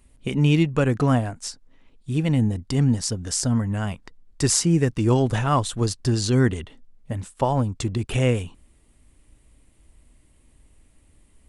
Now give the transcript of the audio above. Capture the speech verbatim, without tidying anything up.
It needed but a glance, even in the dimness of the summer night, to see that the old house was deserted and falling to decay.